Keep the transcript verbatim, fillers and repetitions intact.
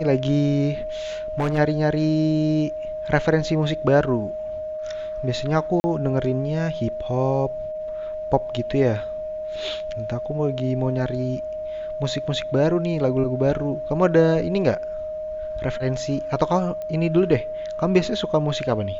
lagi mau nyari-nyari referensi musik baru. Biasanya aku dengerinnya hip hop, pop gitu ya. Entah aku mau lagi mau nyari musik-musik baru nih, lagu-lagu baru. Kamu ada ini nggak referensi? Atau kau ini dulu deh. Kamu biasanya suka musik apa nih?